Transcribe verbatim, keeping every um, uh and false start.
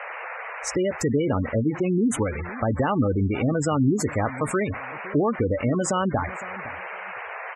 Stay up to date on everything newsworthy by downloading the Amazon Music app for free, or go to amazon dot com.